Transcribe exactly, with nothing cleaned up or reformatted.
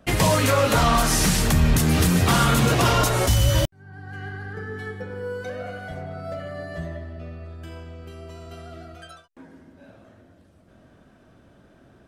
For your loss, I'm the boss.